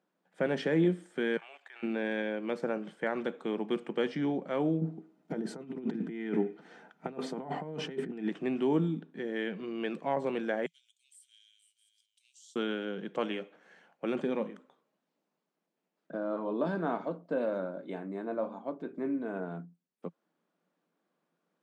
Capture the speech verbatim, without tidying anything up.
فأنا شايف آه، ممكن آه، مثلا في عندك روبرتو باجيو أو أليساندرو ديل بيرو. أنا بصراحة شايف إن الاتنين دول آه، من أعظم اللاعبين في إيطاليا. ولا أنت إيه رأيك؟ أه والله انا هحط، آه، يعني انا لو هحط اتنين